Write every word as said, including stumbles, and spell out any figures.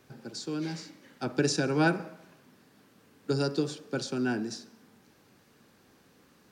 las personas a preservar los datos personales.